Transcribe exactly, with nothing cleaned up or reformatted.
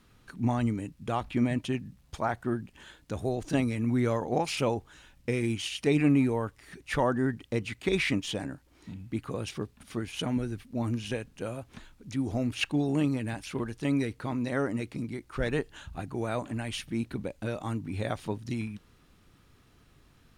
monument, documented, placard, the whole thing. And we are also a state of New York chartered education center, mm-hmm. because for, for some of the ones that uh, do homeschooling and that sort of thing, they come there and they can get credit. I go out and I speak about, uh, on behalf of the